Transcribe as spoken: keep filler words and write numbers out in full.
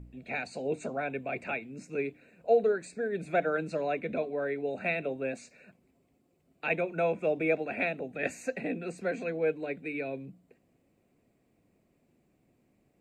castle surrounded by titans. The older, experienced veterans are like, don't worry, we'll handle this. I don't know if they'll be able to handle this, and especially with, like, the, um...